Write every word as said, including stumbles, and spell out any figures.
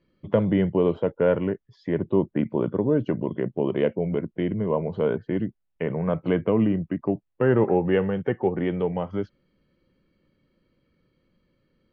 también puedo sacarle cierto tipo de provecho porque podría convertirme, vamos a decir, en un atleta olímpico, pero obviamente corriendo más